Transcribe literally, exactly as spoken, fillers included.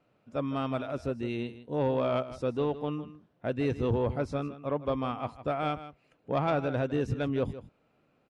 തമ്മാം അൽ അസദി വഹുവ സദൂഖുൻ ഹദീസുഹു ഹസൻ റബ്ബമാ അഖ്തഅ വഹാദൽ ഹദീസ് ലം